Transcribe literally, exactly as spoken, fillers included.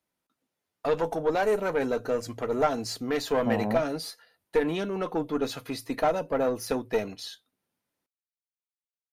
El vocabulari revela que els parlants mesoamericans tenien una cultura sofisticada per al seu temps.